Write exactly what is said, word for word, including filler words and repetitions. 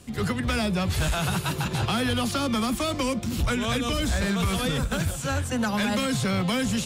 Comme une malade. Hein. Ah, il adore ça. Bah, ma femme, elle, elle, elle bosse. Elle, elle bosse. Ça, c'est normal. Elle bosse. Euh, moi, je